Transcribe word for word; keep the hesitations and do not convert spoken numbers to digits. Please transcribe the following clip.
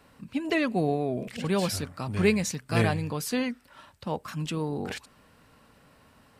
힘들고 그렇죠. 어려웠을까, 네. 불행했을까라는 네. 것을 더 강조. 그렇죠.